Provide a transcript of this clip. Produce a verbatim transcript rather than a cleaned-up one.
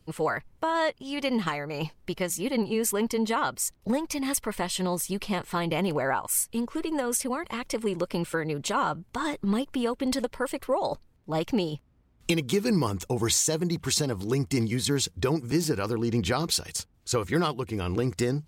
for. But you didn't hire me because you didn't use LinkedIn Jobs. LinkedIn has professionals you can't find anywhere else, including those who aren't actively looking for a new job, but might be open to the perfect role, like me. In a given month, over seventy percent of LinkedIn users don't visit other leading job sites. So if you're not looking on LinkedIn,